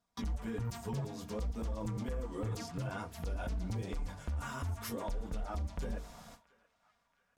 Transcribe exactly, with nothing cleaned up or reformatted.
Pitfalls, but the mirrors laugh at me. I've crawled out bed